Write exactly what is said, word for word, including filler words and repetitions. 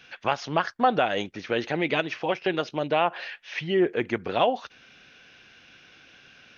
Was macht man da eigentlich? Weil ich kann mir gar nicht vorstellen, dass man da viel äh, gebraucht.